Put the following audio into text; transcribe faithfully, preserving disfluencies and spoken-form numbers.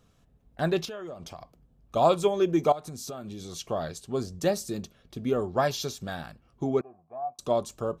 And the cherry on top, God's only begotten Son, Jesus Christ, was destined to be a righteous man who would advance God's purpose